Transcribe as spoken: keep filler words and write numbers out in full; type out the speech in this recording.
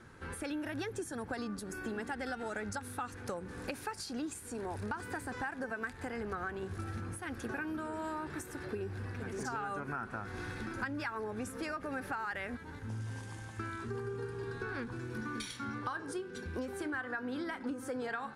Se gli ingredienti sono quelli giusti, metà del lavoro è già fatto. È facilissimo, basta sapere dove mettere le mani. Senti, prendo questo qui. Ciao. Buona giornata. Andiamo, vi spiego come fare. Mm. Oggi, insieme a Reva mille, vi insegnerò